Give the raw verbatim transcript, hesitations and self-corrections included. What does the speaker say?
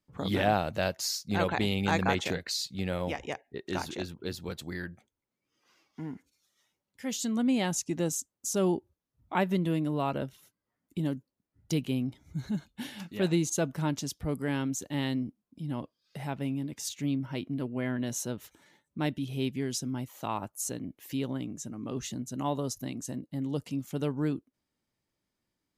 program. Yeah, that's, you know, okay. being in I the Matrix, you, you know, yeah, yeah. is, gotcha. is, is what's weird. Mm. Christian, let me ask you this. So I've been doing a lot of, you know, digging for yeah. these subconscious programs and, you know, having an extreme heightened awareness of my behaviors and my thoughts and feelings and emotions and all those things, and, and looking for the root